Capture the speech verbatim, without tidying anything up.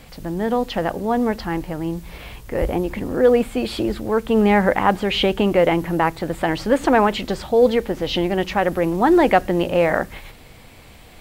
to the middle. Try that one more time, Payleen. Good, and you can really see she's working there. Her abs are shaking. Good, and come back to the center. So this time I want you to just hold your position. You're going to try to bring one leg up in the air.